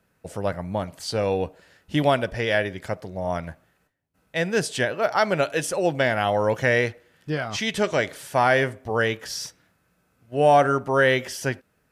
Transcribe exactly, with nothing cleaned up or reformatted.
for like a month. So he wanted to pay Addie to cut the lawn. And this, gen- I'm gonna, it's old man hour, okay? Yeah. She took like five breaks, water breaks, like